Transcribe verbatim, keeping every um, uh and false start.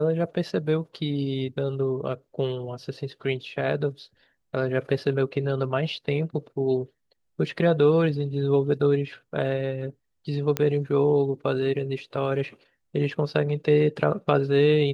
ela já percebeu que dando a- com Assassin's Creed Shadows, ela já percebeu que dando mais tempo para os criadores e desenvolvedores é, desenvolverem o jogo, fazerem as histórias, eles conseguem ter tra- fazer